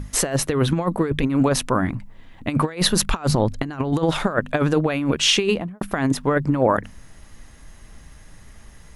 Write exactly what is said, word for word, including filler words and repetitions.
says there was more grouping and whispering, and Grace was puzzled and not a little hurt over the way in which she and her friends were ignored.